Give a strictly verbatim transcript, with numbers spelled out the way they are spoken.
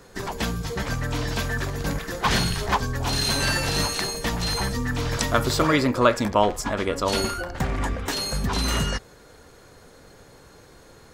And for some reason collecting bolts never gets old.